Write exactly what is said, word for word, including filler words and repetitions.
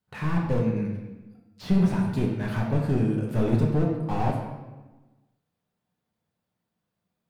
ถ้าเป็นชื่อภาษาอังกฤษนะครับก็คือ The Little Book of